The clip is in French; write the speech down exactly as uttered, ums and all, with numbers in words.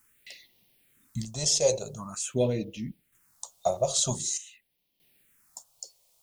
Il décède dans la soirée du à Varsovie.